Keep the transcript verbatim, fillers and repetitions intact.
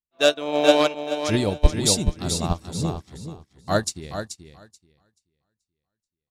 只有不信阿拉，而且。